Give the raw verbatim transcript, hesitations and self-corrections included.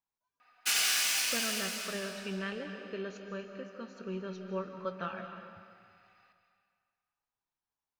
Fueron las pruebas finales de los cohetes construidos por Goddard.